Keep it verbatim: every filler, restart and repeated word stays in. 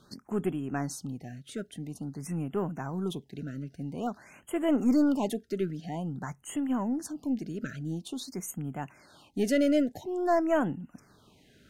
식구들이 많습니다. 취업준비생들 중에도 나홀로족들이 많을 텐데요. 최근 이른 가족들을 위한 맞춤형 상품들이 많이 출시됐습니다. 예전에는 컵라면,